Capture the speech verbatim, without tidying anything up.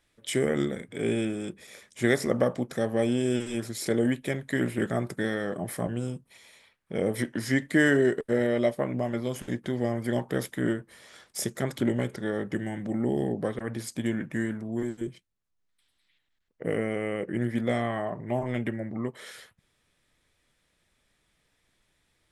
actuel et je reste là-bas pour travailler. C'est le week-end que je rentre euh, en famille. Euh, vu, vu que euh, la femme de ma maison se trouve à environ presque cinquante kilomètres de mon boulot, bah, j'avais décidé de, de louer euh, une villa non loin de mon boulot.